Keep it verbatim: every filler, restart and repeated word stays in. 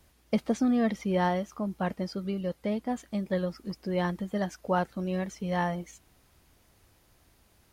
Estas universidades comparten sus bibliotecas entre los estudiantes de las cuatro universidades.